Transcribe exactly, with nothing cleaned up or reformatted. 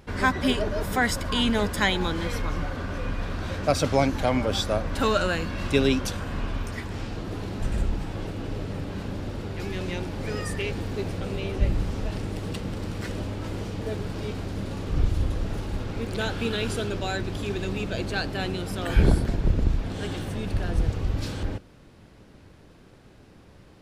Happy first anal time on this one. That's a blank canvas, that. Totally. Delete. Yum yum yum. Fillet steak looks amazing. Would that be nice on the barbecue with a wee bit of Jack Daniel's sauce? Like a food gasm.